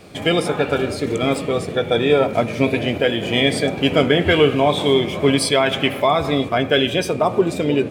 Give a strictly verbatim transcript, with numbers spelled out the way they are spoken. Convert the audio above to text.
Pela Secretaria de Segurança, pela Secretaria Adjunta de Inteligência e também pelos nossos policiais que fazem a inteligência da Polícia Militar.